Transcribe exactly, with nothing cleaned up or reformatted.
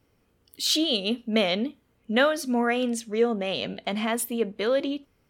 She, Min, knows Moraine's real name and has the ability